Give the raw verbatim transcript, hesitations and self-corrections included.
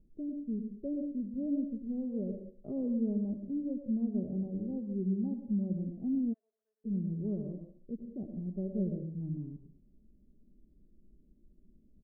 Thank you, thank you, dear Missus Harewood. Oh, you are my English mother, and I love you much more than any other person in the world, except my Barbados mamma.